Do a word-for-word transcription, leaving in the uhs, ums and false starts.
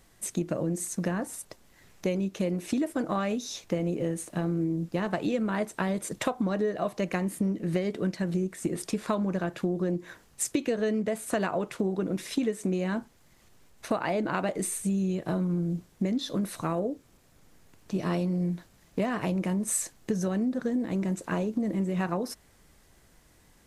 bei uns zu Gast. Danny kennen viele von euch. Danny ist, ähm, ja, war ehemals als Topmodel auf der ganzen Welt unterwegs. Sie ist T V-Moderatorin, Speakerin, Bestseller-Autorin und vieles mehr. Vor allem aber ist sie ähm, Mensch und Frau, die einen, ja, einen ganz besonderen, einen ganz eigenen, einen sehr herausfordernden